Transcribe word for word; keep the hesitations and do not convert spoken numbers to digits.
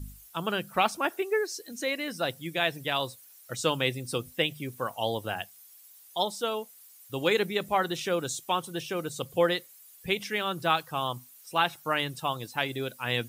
I'm going to cross my fingers and say it is. Like, you guys and gals are so amazing, so thank you for all of that. Also, the way to be a part of the show, to sponsor the show, to support it, patreon.com slash Brian Tong is how you do it. I have